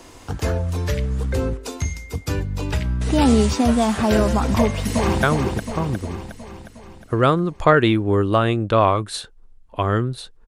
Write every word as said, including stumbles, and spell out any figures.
店里现在还有网购平台。Around the party were lying dogs, arms,